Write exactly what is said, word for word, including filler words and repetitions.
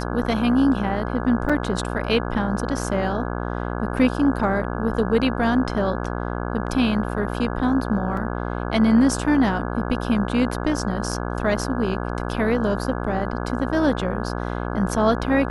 with a hanging head had been purchased for eight pounds at a sale, a creaking cart with a witty brown tilt obtained for a few pounds more, and in this turnout it became Jude's business, thrice a week, to carry loaves of bread to the villagers, and solitary